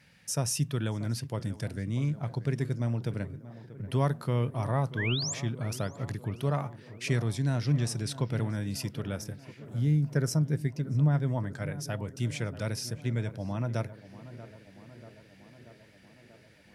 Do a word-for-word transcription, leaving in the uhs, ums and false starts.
Sa siturile unde nu se poate interveni acoperite cât mai multă vreme. Doar că aratul și asta, agricultura și eroziunea ajunge să descopere unele din siturile astea. E interesant, efectiv, nu mai avem oameni care să aibă timp și răbdare să se plimbe de pomană, dar